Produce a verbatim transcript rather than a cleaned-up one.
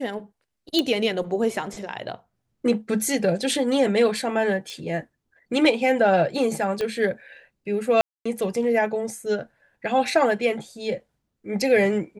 全一点点都不会想起来的。你不记得，就是你也没有上班的体验，你每天的印象就是，比如说你走进这家公司，然后上了电梯，你这个人